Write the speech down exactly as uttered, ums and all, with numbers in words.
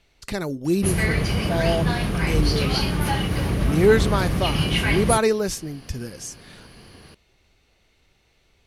kind of waiting for a call in your life. Here's my thoughts. Anybody listening to this,